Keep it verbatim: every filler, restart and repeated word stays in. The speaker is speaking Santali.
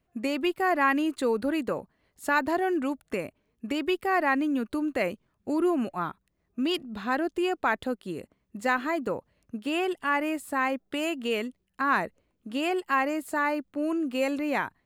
ᱫᱮᱵᱤᱠᱟ ᱨᱟᱱᱤ ᱪᱳᱣᱫᱷᱩᱨᱤ ᱫᱚ ᱥᱟᱫᱷᱟᱨᱚᱱ ᱨᱩᱯ ᱛᱮ ᱫᱮᱵᱤᱠᱟ ᱨᱟᱱᱤ ᱧᱩᱛᱩᱢ ᱛᱮᱭ ᱩᱨᱩᱢᱚᱜᱼᱟ, ᱢᱤᱫ ᱵᱷᱟᱨᱚᱛᱤᱭᱚ ᱯᱟᱴᱷᱚᱠᱤᱭᱟᱹ ᱡᱟᱦᱟᱸᱭ ᱫᱚ ᱜᱮᱞ ᱟᱨᱮ ᱥᱟᱭ ᱯᱮ ᱜᱮᱞ ᱟᱨ ᱜᱮᱞ ᱟᱨᱮ ᱥᱟᱭ ᱯᱩᱱ ᱜᱮᱞ ᱨᱮᱭᱟᱜ